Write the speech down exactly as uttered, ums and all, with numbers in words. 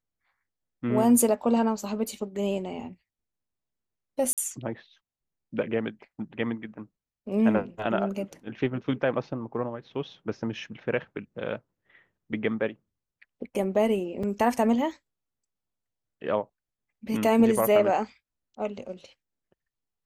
امم. وانزل اكلها انا وصاحبتي في الجنينة يعني. بس. نايس. ده جامد جامد جدا. انا امم جميل انا جدا. الفيفورت فود بتاعي اصلا مكرونه وايت صوص، بس مش بالفراخ، بال... بالجمبري. الجمبري أمم، بتعرف تعملها؟ اه. امم بتتعمل دي بعرف ازاي اعملها. بقى؟ قولي قولي.